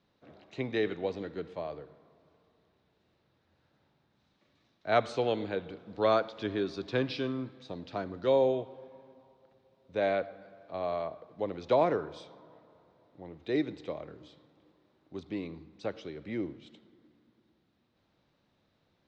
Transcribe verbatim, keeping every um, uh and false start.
King David wasn't a good father. Absalom had brought to his attention some time ago that uh, one of his daughters, one of David's daughters, was being sexually abused.